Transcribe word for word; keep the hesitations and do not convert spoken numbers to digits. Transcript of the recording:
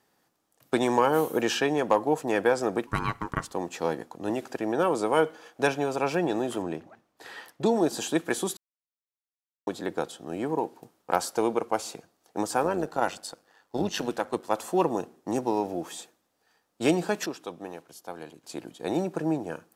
Понимаю, решение богов не обязано быть понятным простому человеку, но некоторые имена вызывают даже не возражение, но изумление. Думается, что их присутствие не делегацию, но Европу, раз это выбор ПАСЕ. Эмоционально кажется, лучше бы такой платформы не было вовсе. Я не хочу, чтобы меня представляли эти люди. Они не про меня.